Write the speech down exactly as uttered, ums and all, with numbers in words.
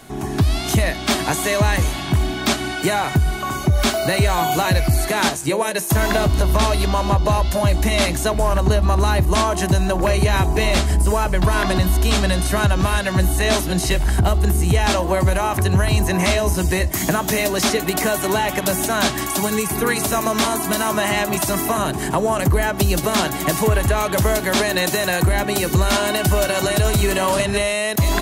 Yeah, I say like, yeah, they all light up the skies. Yo, I just turned up the volume on my ballpoint pen, cause I wanna live my life larger than the way I've been. So I've been rhyming and scheming and trying to minor in salesmanship up in Seattle, where it often rains and hails a bit, and I'm pale as shit because of lack of the sun. So in these three summer months, man, I'ma have me some fun. I wanna grab me a bun and put a dog a burger in it, then I grab me a blunt and put a little you know in it.